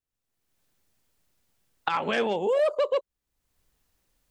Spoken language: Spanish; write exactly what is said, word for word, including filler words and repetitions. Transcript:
¡A huevo! ¡Uh!